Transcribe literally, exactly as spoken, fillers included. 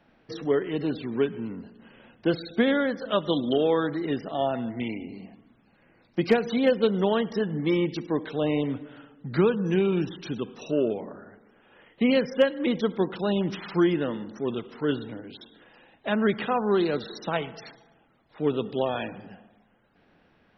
where it is written, "The Spirit of the Lord is on me, because He has anointed me to proclaim good news to the poor. He has sent me to proclaim freedom for the prisoners and recovery of sight for the blind,